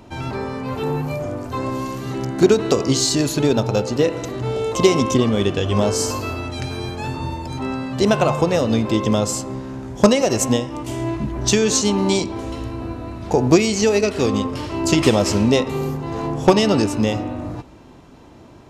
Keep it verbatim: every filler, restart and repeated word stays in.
ぐるっと一周するような形できれいに切れ目を入れてあげます。で今から骨を抜いていきます。骨がですね中心にこう V 字を描くようについてますんで、骨のですね